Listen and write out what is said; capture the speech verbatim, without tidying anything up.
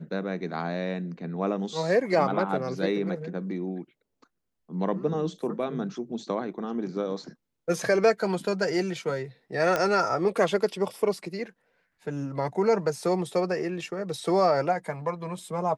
دبابة يا جدعان، كان ولا هو نص هيرجع عامة الملعب على زي ما فكرة. الكتاب بيقول. اما ربنا امم يستر بقى، اما نشوف مستواه هيكون عامل ازاي اصلا. بس خلي بالك كان مستواه ده يقل شوية، يعني أنا أنا ممكن عشان كنتش بياخد فرص كتير في ال- مع كولر، بس هو مستواه ده يقل شوية، بس هو لا كان برضو نص ملعب